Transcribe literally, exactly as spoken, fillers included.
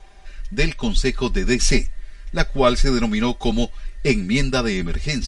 del Consejo de D C, la cual se denominó como enmienda de emergencia.